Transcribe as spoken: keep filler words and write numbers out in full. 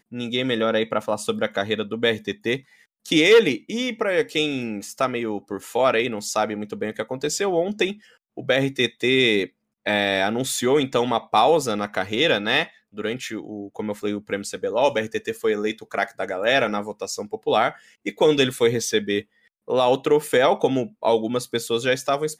ninguém melhor aí para falar sobre a carreira do B R T T que ele. E para quem está meio por fora aí, não sabe muito bem o que aconteceu, ontem o B R T T é, anunciou então uma pausa na carreira, né? Durante o, como eu falei, o prêmio C B L O L, o B R T T foi eleito o craque da galera na votação popular, e quando ele foi receber lá o troféu, como algumas pessoas já estavam